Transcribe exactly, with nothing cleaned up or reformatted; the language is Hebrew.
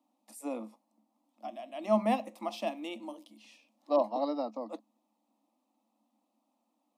זאב. אני, אני אומר את מה שאני מרגיש. לא, אמר לדעתו.